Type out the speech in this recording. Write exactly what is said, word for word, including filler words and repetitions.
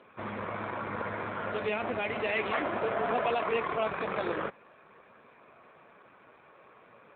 जब यहाँ से गाड़ी जाएगी तो ऊपर वाला ब्रेक थोड़ा कम कर लेंगे।